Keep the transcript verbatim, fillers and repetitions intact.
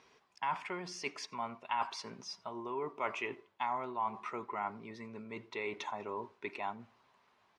After a six-month absence, a lower-budget, hour-long program using the midday title began.